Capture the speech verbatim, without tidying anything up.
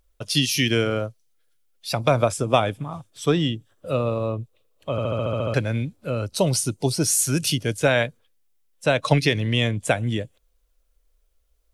继续的想办法 survive 嘛，所以呃呃，可能呃，纵使不是实体的在在空间里面展演。